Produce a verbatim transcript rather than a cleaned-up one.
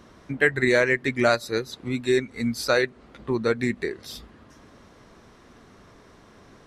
With augmented reality glasses, we gain insight to the details.